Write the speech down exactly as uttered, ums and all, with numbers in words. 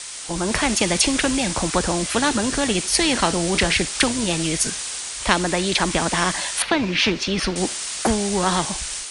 我们看见的青春面孔不同，弗拉门戈里最好的舞者是中年女子，她们的一场表达愤世嫉俗，孤傲。